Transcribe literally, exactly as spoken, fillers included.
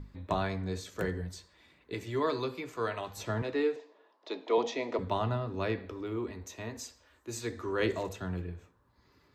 buying this fragrance. If you are looking for an alternative to Dolce and Gabbana Light Blue Intense, this is a great alternative.